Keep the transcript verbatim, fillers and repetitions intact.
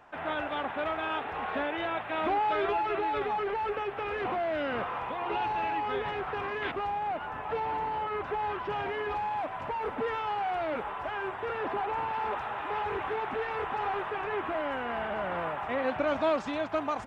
El Barcelona sería campeón. ¡Gol, gol, gol, gol del Tenerife! ¡Gol del Tenerife! ¡Gol conseguido por Pierre! El tres a dos marcó Pierre para el Tenerife. El tres dos y esto en Barcelona.